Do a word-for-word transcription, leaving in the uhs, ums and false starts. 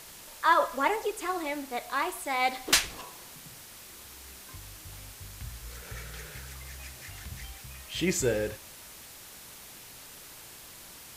Oh, why don't you tell him that I said... She said...